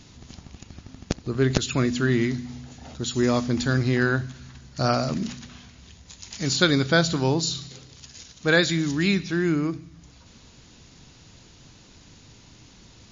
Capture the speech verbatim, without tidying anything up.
Leviticus twenty-three. Of course, we often turn here um, in studying the festivals. But as you read through